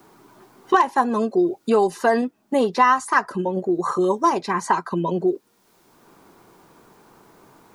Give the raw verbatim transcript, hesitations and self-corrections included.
外藩蒙古又分内扎萨克蒙古和外扎萨克蒙古。